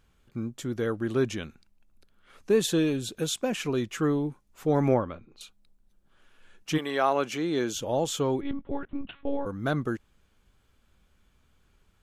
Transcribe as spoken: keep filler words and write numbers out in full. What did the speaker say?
to their religion. This is especially true for Mormons. Genealogy is also important for members